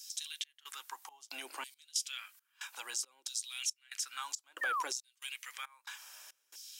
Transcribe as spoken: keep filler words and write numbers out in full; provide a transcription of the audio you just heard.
hostility to the proposed new Prime Minister. The result is last night's announcement by President Rene Preval